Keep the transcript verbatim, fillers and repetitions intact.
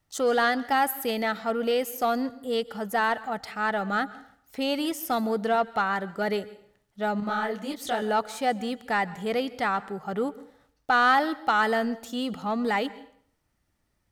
चोलानका सेनाहरूले सन् एक हजार अठारमा फेरि समुद्र पार गरे र माल्दिभ्स र लक्षद्वीपका धेरै टापुहरू पाल पालन्थिभमलाई